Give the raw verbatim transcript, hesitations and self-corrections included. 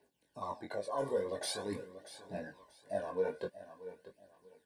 uh, because I'm going to look silly, and, and I'm going to